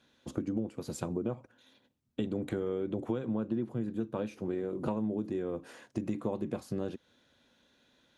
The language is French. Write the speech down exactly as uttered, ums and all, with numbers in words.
pense que du bon, tu vois, ça c'est un bonheur. Et donc, euh, donc ouais, moi dès les premiers épisodes, pareil, je suis tombé euh, grave amoureux des, euh, des décors, des personnages.